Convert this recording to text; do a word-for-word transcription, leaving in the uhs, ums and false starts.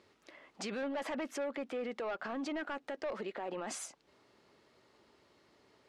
自分が差別を受けているとは感じなかったと振り返ります。